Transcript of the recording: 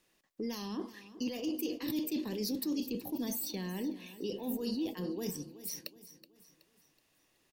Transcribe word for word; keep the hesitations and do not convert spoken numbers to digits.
Là, il a été arrêté par les autorités provinciales et envoyé à Wasit.